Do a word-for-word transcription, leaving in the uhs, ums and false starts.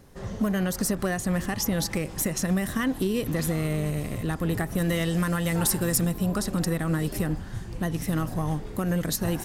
Bueno, no es que se pueda asemejar, sino es que se asemejan y desde la publicación del Manual Diagnóstico de D S M cinco se considera una adicción, la adicción al juego, con el resto de adicciones.